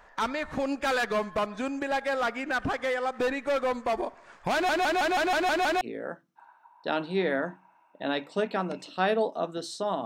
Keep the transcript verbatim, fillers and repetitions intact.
আমি সোনকালে গম পাম যোনবিলাকে লাগি নাথাকে অলপ দেৰিকৈ গম পাব হয় না here down here and I click on the title of the song